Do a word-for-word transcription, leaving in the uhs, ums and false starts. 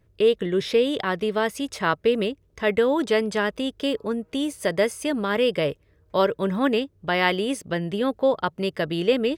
एक लुशेई आदिवासी छापे में थडोऊ जनजाति के उनतीस सदस्य मारे गए और उन्होंने बयालीस बंदियों को अपने कबीले में